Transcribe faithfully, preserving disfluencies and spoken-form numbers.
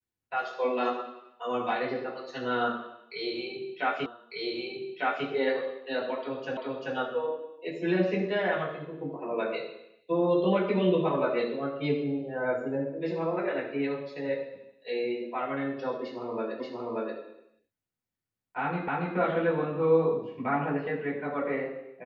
কাজ করলাম, আমার বাইরে যেতে হচ্ছে না, এই ট্রাফিক এই ট্রাফিকে পড়তে হচ্ছে না তো এই ফ্রিল্যান্সিংটা আমার কিন্তু খুব ভালো লাগে। তো তোমার কি বন্ধু ভালো লাগে? তোমার কি ফ্রিল্যান্সিং বেশি ভালো লাগে নাকি হচ্ছে এই পার্মানেন্ট জব বেশি ভালো লাগে? আমি আমি তো আসলে বন্ধু বাংলাদেশের প্রেক্ষাপটে